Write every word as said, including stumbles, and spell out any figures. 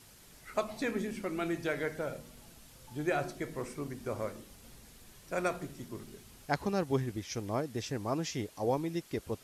সবচেয়ে বেশি সম্মানের জায়গাটা যদি আজকে প্রশ্নবিদ্ধ হয় তাহলে আপনি কি করবেন? এখন আর বহির্বিশ্ব নয়, দেশের মানুষই আওয়ামী লীগকে